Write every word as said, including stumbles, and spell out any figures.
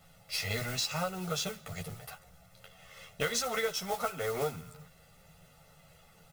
죄를 사하는 것을 보게 됩니다. 여기서 우리가 주목할 내용은